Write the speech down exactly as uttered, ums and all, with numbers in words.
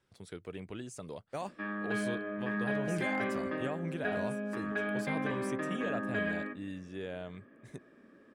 som ska ut på ringpolisen då. Ja. Och så, då hade hon, hon grät så. Ja, hon grät. Ja, fint. Och så hade de citerat henne i,